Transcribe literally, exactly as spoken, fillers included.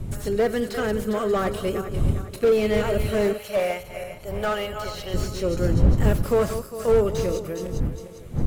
It's eleven times more likely to be in out-of-home care than non-Indigenous children, and of course all children.